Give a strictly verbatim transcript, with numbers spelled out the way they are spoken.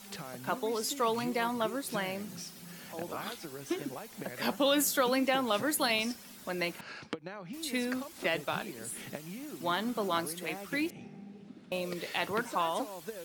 A couple is strolling down Lover's Lane. Hold on. A couple is strolling down Lover's Lane when they come two dead bodies. One belongs to a priest named Edward Hall.